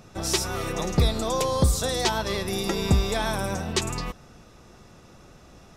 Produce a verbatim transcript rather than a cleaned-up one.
Aunque no sea de día.